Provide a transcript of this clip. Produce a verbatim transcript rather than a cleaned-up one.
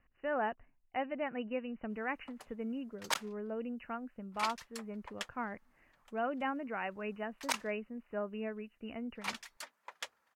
Philip, evidently giving some directions to the Negroes who were loading trunks and boxes into a cart, rode down the driveway just as Grace and Sylvia reached the entrance.